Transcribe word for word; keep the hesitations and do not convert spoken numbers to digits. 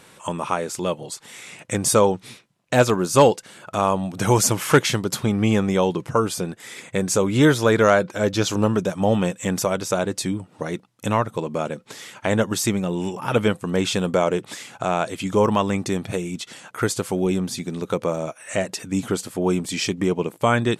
on the highest levels. And so as a result, um, there was some friction between me and the older person. And so years later, I, I just remembered that moment. And so I decided to write an article about it. I ended up receiving a lot of information about it. Uh, if you go to my LinkedIn page, Christopher Williams, you can look up uh, at the Christopher Williams. You should be able to find it.